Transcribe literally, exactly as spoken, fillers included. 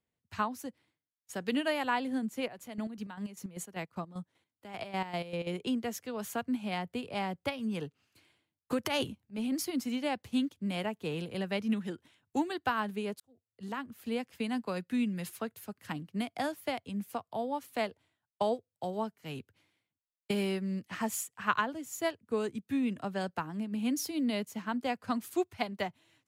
pause, så benytter jeg lejligheden til at tage nogle af de mange sms'er, der er kommet. Der er øh, en, der skriver sådan her. Det er Daniel. Goddag. Med hensyn til de der pink nattergale, eller hvad de nu hed. Umiddelbart vil jeg tro, langt flere kvinder går i byen med frygt for krænkende adfærd inden for overfald og overgreb. Øhm, har, har aldrig selv gået i byen og været bange. Med hensyn øh, til ham der Kung Fu Panda,